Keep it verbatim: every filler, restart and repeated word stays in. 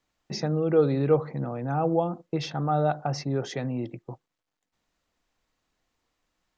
El cianuro de hidrógeno en agua es llamada ácido cianhídrico.